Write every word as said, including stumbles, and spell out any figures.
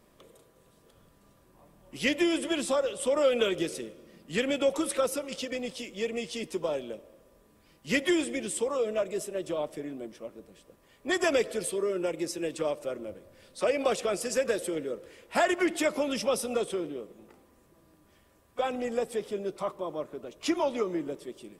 yedi yüz bir soru önergesi yirmi dokuz Kasım iki bin yirmi iki itibariyle yedi yüz bir soru önergesine cevap verilmemiş arkadaşlar. Ne demektir soru önergesine cevap vermemek? Sayın Başkan, size de söylüyorum. Her bütçe konuşmasında söylüyorum. Ben milletvekilini takmam arkadaş. Kim oluyor milletvekili?